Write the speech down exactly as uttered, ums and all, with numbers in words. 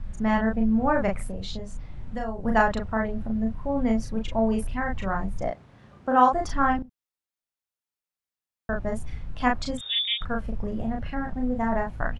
matter been more vexatious, though without departing from the coolness which always characterized it, but all the time purpose kept his perfectly and apparently without effort.